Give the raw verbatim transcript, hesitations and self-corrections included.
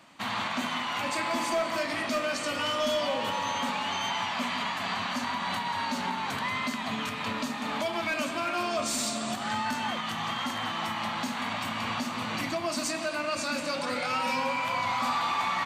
Échame un fuerte grito de este lado. Póngame las manos. ¿Y cómo se siente la raza de este otro lado?